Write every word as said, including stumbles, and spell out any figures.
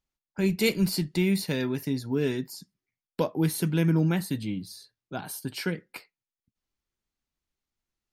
He didn't seduce her with his words, but with subliminal messages. That's the trick.